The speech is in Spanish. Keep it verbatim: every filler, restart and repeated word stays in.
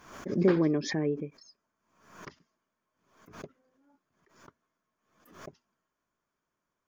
de Buenos Aires.